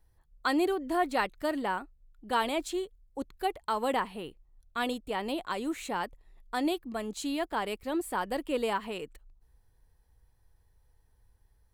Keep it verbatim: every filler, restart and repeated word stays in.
अनिरुद्ध जाटकरला गाण्याची उत्कट आवड आहे आणि त्याने आयुष्यात अनेक मंचीय कार्यक्रम सादर केले आहेत.